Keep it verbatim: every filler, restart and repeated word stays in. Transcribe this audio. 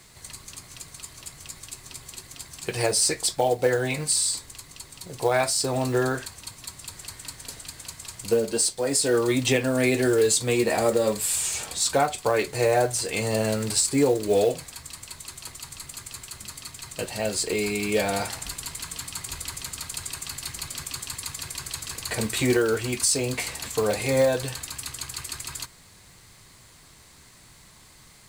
It has six ball bearings, a glass cylinder. The displacer regenerator is made out of Scotch-Brite pads and steel wool. It has a uh, computer heatsink for a head.